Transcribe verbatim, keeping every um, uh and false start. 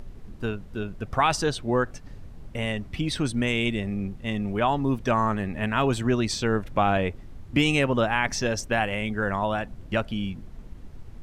the, the, the process worked, and peace was made, and, and we all moved on, and, and I was really served by being able to access that anger and all that yucky